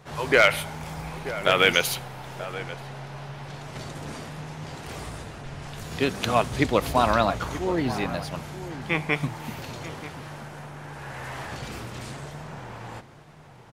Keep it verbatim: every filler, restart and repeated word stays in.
Oh gosh. Oh gosh. No, they missed. No, they missed. Good God, people are flying around like crazy in this one.